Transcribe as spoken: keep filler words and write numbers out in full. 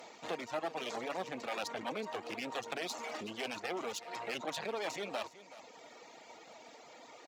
autorizada por el Gobierno Central hasta el momento, quinientos tres millones de euros. El consejero de Hacienda